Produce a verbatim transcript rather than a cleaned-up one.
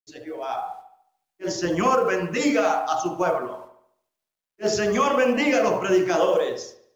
dice Jehová. Que el Señor bendiga a su pueblo. Que el Señor bendiga a los predicadores.